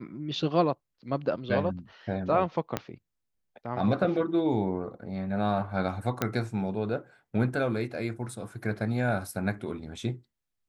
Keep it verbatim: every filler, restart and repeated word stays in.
مش غلط، مبدأ مش غلط. فاهم فاهم تعال قصدي. نفكر فيه، تعال نفكر عامة فيه. برضو يعني أنا ه- هفكر كده في الموضوع ده، وأنت لو لقيت أي فرصة أو فكرة تانية هستناك تقولي، ماشي؟